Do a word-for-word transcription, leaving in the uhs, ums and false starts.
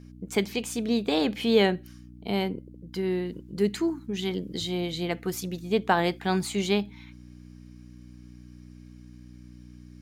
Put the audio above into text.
cette flexibilité et puis euh, euh, de, de tout. J'ai, j'ai, j'ai la possibilité de parler de plein de sujets.